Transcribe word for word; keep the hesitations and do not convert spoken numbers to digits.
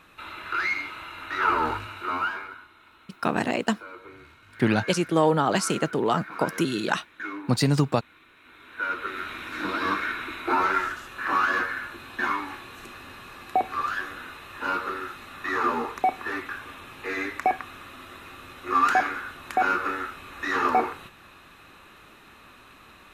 kavereita. Kyllä. Ja sitten lounaalle siitä tullaan kotiin. Ja... Mutta siinä tupaa.